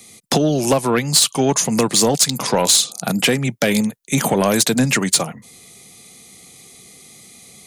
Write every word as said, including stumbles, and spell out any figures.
Paul Lovering scored from the resulting cross and Jamie Bain equalised in injury time.